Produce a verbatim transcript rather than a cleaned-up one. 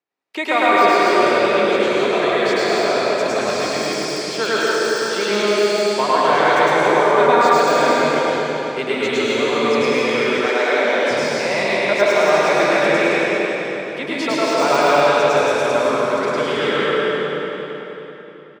Kick off shirts, jeans, bomber jackets, individual and customized. Give yourself a style.